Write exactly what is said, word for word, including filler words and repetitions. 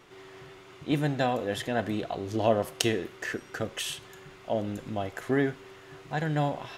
Even though there's gonna be a lot of cooks on my crew, I don't know